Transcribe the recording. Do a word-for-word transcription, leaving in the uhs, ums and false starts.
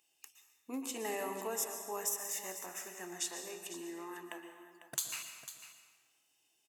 Nchi inayoongoza kuwa safi hapa Afrika Mashariki ni Rwanda.